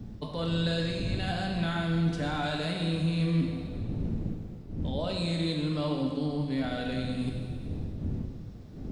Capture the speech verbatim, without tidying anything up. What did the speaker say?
الذين أنعمت عليهم غير المغضوب عليهم